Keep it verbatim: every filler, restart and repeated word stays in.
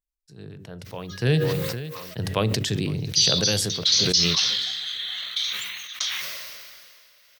endpointy, endpointy, czyli jakieś adresy, pod którymi